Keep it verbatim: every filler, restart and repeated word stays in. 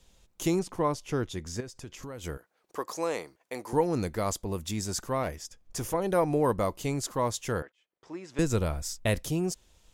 King's Cross Church exists to treasure, proclaim, and grow in the gospel of Jesus Christ. To find out more about King's Cross Church, please visit us at King's